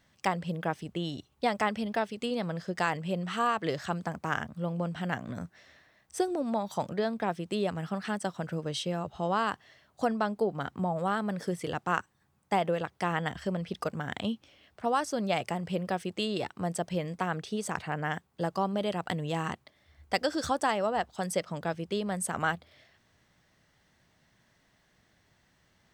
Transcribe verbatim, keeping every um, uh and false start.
การเพ้นกราฟฟิตี้อย่างการเพ้นกราฟฟิตี้เนี่ยมันคือการเพ้นภาพหรือคำต่างๆลงบนผนังเนอะซึ่งมุมมองของเรื่องกราฟฟิตี้อ่ะมันค่อนข้างจะ controversial เพราะว่าคนบางกลุ่มอ่ะมองว่ามันคือศิลปะแต่โดยหลักการอ่ะคือมันผิดกฎหมายเพราะว่าส่วนใหญ่การเพ้นกราฟฟิตี้อ่ะมันจะเพ้นตามที่สาธารณะแล้วก็ไม่ได้รับอนุญาตแต่ก็คือเข้าใจว่าแบบคอนเซ็ปต์ของกราฟฟิตี้มันสามารถ